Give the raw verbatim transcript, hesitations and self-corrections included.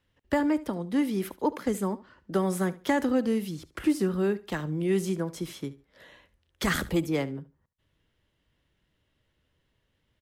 permettant de vivre au présent dans un cadre de vie plus heureux car mieux identifié. Carpe diem!